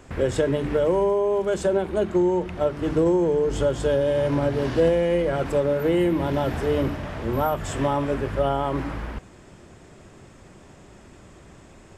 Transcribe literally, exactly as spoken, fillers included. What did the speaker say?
ושנקבעו ושנחנקו על קידוש השם על ידי הצוררים הנאצים, יימח שמם וזכרם.